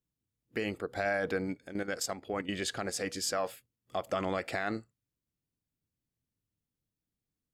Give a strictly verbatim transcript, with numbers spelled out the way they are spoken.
being prepared, and, and then at some point you just kind of say to yourself, I've done all I can.